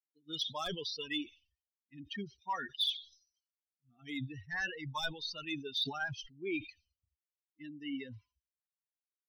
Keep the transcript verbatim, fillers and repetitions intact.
this Bible study in two parts. I had a Bible study this last week in the